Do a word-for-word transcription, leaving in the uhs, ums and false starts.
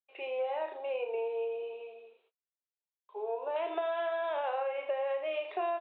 Pierre Mimi, come mai veni